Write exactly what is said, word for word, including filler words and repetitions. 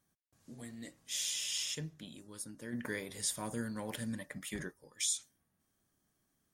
When Shimpy was in third grade, his father enrolled him in a computer course.